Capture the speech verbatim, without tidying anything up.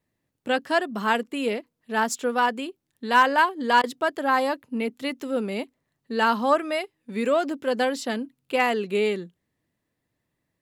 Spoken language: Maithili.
प्रखर भारतीय राष्ट्रवादी लाला लाजपत रायक नेतृत्वमे लाहौरमे विरोध प्रदर्शन कयल गेल।